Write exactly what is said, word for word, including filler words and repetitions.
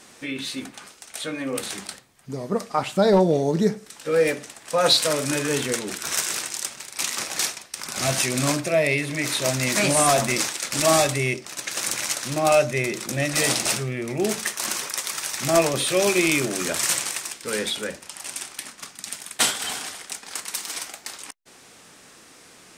i sip, crni osip. Dobro, a šta je ovo ovdje? To je pasta od medveđe ruke. Znači, unutra je izmiksani mladi, mladi, mladi medveđi luk, malo soli i ulja. To je sve.